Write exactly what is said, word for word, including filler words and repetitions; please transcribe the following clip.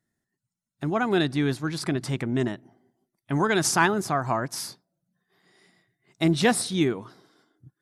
And what I'm going to do is we're just going to take a minute, and we're going to silence our hearts, and just you,